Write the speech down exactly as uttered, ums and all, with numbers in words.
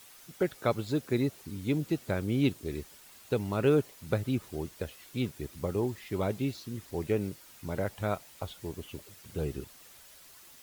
پٮ۪ٹھ قبضہٕ کٔرِتھ یِم تہِ تعمیٖر کٔرِتھ تہٕ مرٲٹھۍ بحری فوج تشکیل دِتھ بڑھوو شیواجی سٕنٛدۍ فوجن مراٹھا اثر و رسوخُک دٲیرٕ۔